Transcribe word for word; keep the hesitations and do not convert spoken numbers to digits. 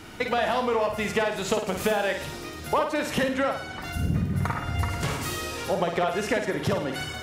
Take my helmet off, these guys are so pathetic. Watch this, Kendra. Oh my God, this guy's gonna kill me.